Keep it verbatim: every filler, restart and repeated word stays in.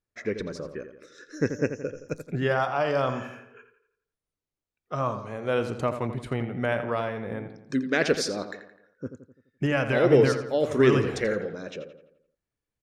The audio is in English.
contradicting myself yet. yeah, I um. Oh man, that is a tough one between Matt Ryan and the matchups suck. yeah, they're, Almost, I mean, they're all three really of them are terrible matchup.